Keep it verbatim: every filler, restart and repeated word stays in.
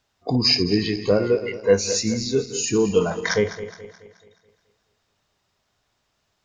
Couche végétale est assise sur de la craie.